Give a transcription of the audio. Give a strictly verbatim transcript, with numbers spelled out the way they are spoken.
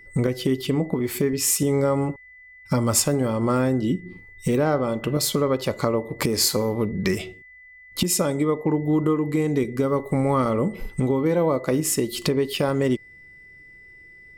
nga kye kimu ku bifo ebisingamu amasanyu amangi era abantu basula bakyakala okukeesa obudde. Kisangibwa ku luguudo olugenda e Ggaba ku mwalo ng'obeera waakayisa ekitebe kya Amerika